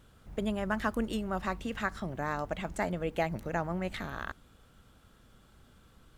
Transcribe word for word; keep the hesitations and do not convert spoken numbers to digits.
เป็นยังไงบ้างคะคุณอิงมาพักที่พักของเราประทับใจในบริการของพวกเราบ้างไหมคะ